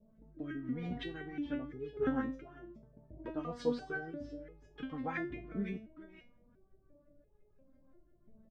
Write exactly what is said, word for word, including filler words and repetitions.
for the regeneration of man's life, but also serves to provide the great